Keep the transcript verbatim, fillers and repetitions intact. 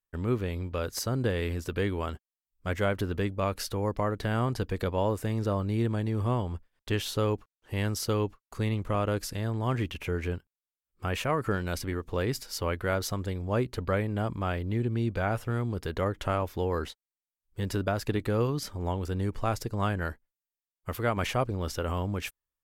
You're moving, but Sunday is the big one. My drive to the big box store part of town to pick up all the things I'll need in my new home. Dish soap, hand soap, cleaning products, and laundry detergent. My shower curtain has to be replaced, so I grab something white to brighten up my new-to-me bathroom with the dark tile floors. Into the basket it goes, along with a new plastic liner. I forgot my shopping list at home, which